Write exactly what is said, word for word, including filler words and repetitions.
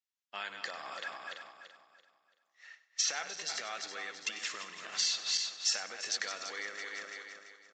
I'm God. Sabbath is God's way of dethroning us. Sabbath is God's way of